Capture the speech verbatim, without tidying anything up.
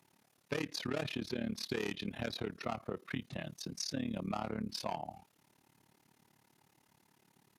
Bates rushes in stage and has her drop her pretense and sing a modern song.